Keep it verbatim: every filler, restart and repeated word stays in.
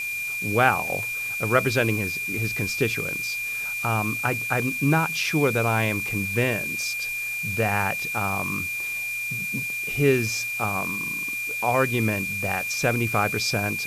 well, uh, representing his his constituents, um, I, I'm not sure that I am convinced that um, his um, argument that seventy-five percent